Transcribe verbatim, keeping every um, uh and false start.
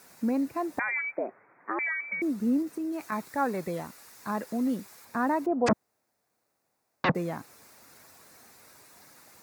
ᱢᱮᱱᱠᱷᱟᱱ ᱵᱷᱤᱢ ᱥᱤᱝ ᱮ ᱟᱴᱠᱟᱣ ᱞᱮᱫᱮᱭᱟ ᱟᱨ ᱩᱱᱤ ᱟᱲᱟᱜᱮ ᱵᱚᱞᱚ ᱞᱮᱫᱮᱭᱟ ᱾